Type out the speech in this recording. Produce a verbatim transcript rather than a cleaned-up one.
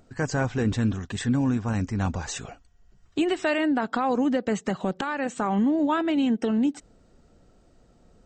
Ca să afle în centrul Chișinăului Valentina Basiul. Indiferent dacă au rude peste hotare sau nu, oamenii întâlniți